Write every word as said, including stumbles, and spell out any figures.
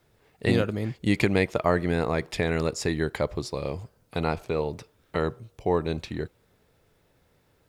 And you know what I mean? You could make the argument like, Tanner, let's say your cup was low and I filled or poured into your